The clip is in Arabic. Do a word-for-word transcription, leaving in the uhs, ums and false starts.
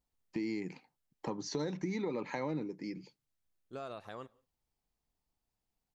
تقيل. طب السؤال تقيل ولا الحيوان اللي تقيل؟ لا لا، الحيوان.